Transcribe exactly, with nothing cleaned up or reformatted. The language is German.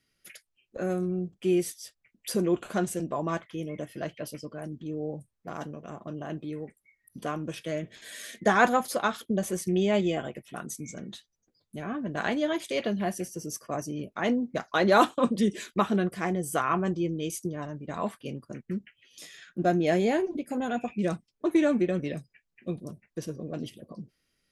ähm, gehst. Zur Not kannst du in den Baumarkt gehen oder vielleicht besser sogar in einen Bioladen oder Online-Bio-Samen bestellen. Darauf zu achten, dass es mehrjährige Pflanzen sind. Ja, wenn da einjährig steht, dann heißt es, das ist quasi ein, ja, ein Jahr und die machen dann keine Samen, die im nächsten Jahr dann wieder aufgehen könnten. Und bei mehrjährigen, die kommen dann einfach wieder und wieder und wieder und wieder. Irgendwann, bis es irgendwann nicht mehr kommt.